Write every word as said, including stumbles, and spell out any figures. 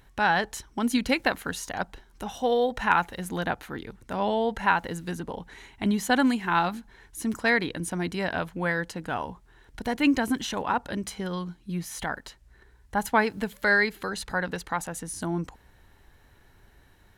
But once you take that first step, the whole path is lit up for you. The whole path is visible. And you suddenly have some clarity and some idea of where to go. But that thing doesn't show up until you start. That's why the very first part of this process is so important.